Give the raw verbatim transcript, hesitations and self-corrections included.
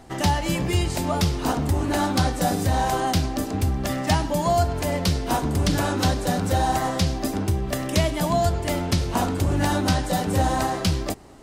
Karibishwa, hakuna matata. Jambo wote, hakuna matata. Kenya wote, hakuna matata.